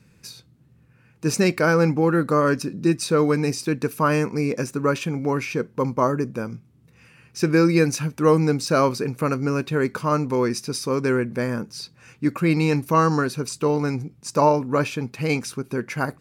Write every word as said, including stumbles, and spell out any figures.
The Snake Island border guards did so when they stood defiantly as the Russian warship bombarded them. Civilians have thrown themselves in front of military convoys to slow their advance. Ukrainian farmers have stolen stalled Russian tanks with their tractors.